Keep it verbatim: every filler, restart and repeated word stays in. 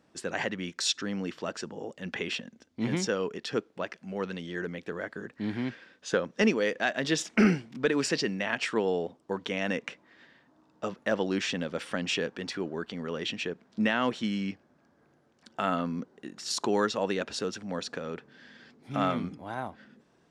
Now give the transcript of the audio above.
is that I had to be extremely flexible and patient. Mm-hmm. And so it took like more than a year to make the record. Mm-hmm. So anyway, I, I just, but it was such a natural, organic of evolution of a friendship into a working relationship. Now he um, scores all the episodes of Morse Code. Um, mm, wow.